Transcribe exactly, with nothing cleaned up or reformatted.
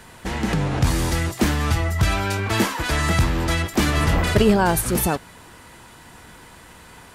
Prihláste sa.